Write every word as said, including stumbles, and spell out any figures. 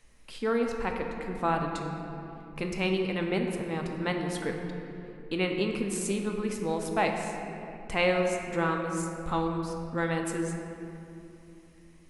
Curious packet confided to me, containing an immense amount of manuscript, in an inconceivably small space. Tales, dramas, poems, romances.